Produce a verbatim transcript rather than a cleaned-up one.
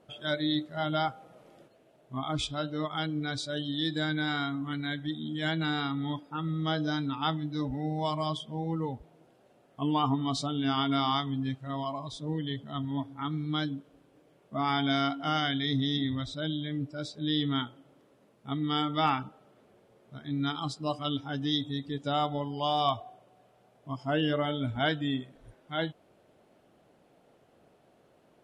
شريك له، وأشهد أن سيدنا ونبينا محمدا عبده ورسوله. اللهم صل على عبدك ورسولك محمد وعلى آله وسلم تسليما. أما بعد، فإن أصدق الحديث كتاب الله، وخير الهدي هدي